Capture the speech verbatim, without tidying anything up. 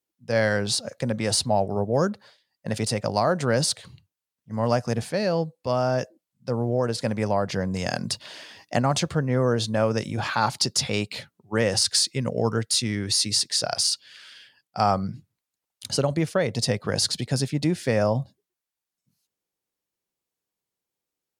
there's going to be a small reward. And if you take a large risk, you're more likely to fail, but the reward is going to be larger in the end. And entrepreneurs know that you have to take risks in order to see success. Um, so don't be afraid to take risks, because if you do fail,